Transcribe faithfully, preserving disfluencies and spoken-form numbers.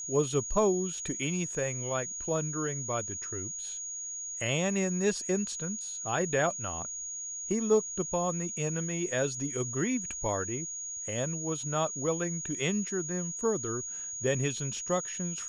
was opposed to anything like plundering by the troops, and in this instance, I doubt not, he looked upon the enemy as the aggrieved party, and was not willing to injure them further than his instructions